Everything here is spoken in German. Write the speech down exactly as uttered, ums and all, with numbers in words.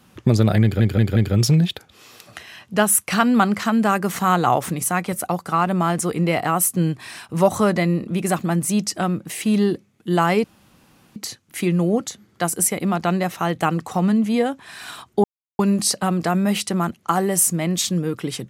Man seine eigenen Grenzen nicht? Das kann, man kann da Gefahr laufen. Ich sage jetzt auch gerade mal so in der ersten Woche, denn wie gesagt, man sieht ähm, viel Leid, viel Not. Das ist ja immer dann der Fall, dann kommen wir. Und Und ähm, da möchte man alles Menschenmögliche